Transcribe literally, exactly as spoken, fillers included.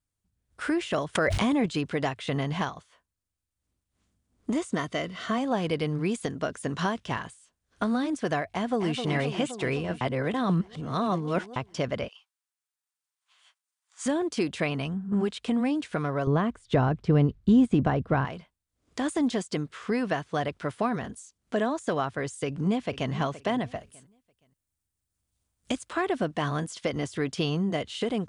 crucial for energy production and health. This method, highlighted in recent books and podcasts, aligns with our evolutionary history of activity. Zone two training, which can range from a relaxed jog to an easy bike ride, doesn't just improve athletic performance, but also offers significant health benefits. It's part of a balanced fitness routine that should include